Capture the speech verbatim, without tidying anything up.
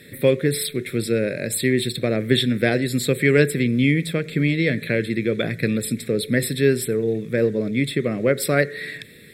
Focus, which was a, a series just about our vision and values. And so if you're relatively new to our community, I encourage you to go back and listen to those messages. They're all available on YouTube, on our website.